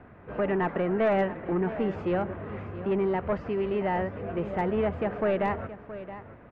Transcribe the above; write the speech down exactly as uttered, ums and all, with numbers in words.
fueron a aprender un oficio, tienen la posibilidad de salir hacia afuera